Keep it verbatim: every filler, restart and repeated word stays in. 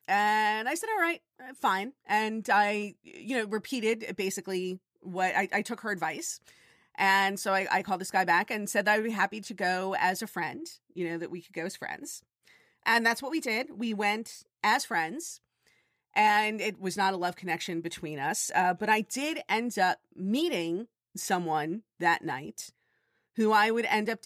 And I said, all right, fine. And I, you know, repeated basically what I, I took her advice. And so I, I called this guy back and said that I would be happy to go as a friend, you know, that we could go as friends. And that's what we did. We went as friends. And it was not a love connection between us. Uh, but I did end up meeting someone that night who I would end up